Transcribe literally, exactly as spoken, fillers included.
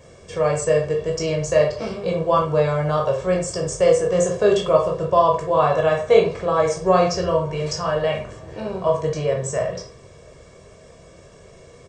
I said that the D M Z mm-hmm. in one way or another. For instance, there's a, there's a photograph of the barbed wire that I think lies right along the entire length mm. of the D M Z.